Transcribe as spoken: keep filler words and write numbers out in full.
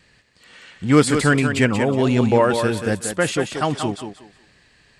U S Attorney General William Barr says that special counsel